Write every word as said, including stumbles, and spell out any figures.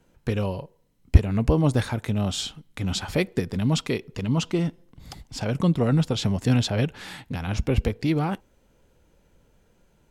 pero, pero no podemos dejar que nos, que nos afecte. Tenemos que, tenemos que saber controlar nuestras emociones, saber ganar perspectiva